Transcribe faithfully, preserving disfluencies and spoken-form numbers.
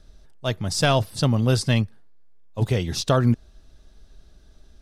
like myself, someone listening, okay, you're starting to